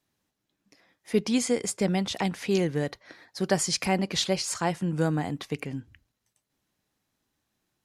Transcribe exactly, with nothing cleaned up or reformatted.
Für diese ist der Mensch ein Fehlwirt, so dass sich keine geschlechtsreifen Würmer entwickeln.